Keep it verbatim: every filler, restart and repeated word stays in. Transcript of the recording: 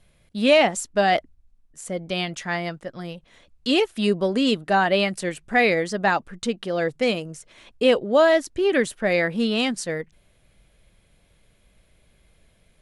Yes, but, said Dan triumphantly, if you believe God answers prayers about particular things, it was Peter's prayer he answered.